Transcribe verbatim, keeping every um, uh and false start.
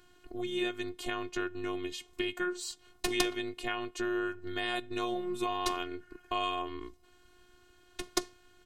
We have encountered gnomish bakers. We have encountered mad gnomes on um,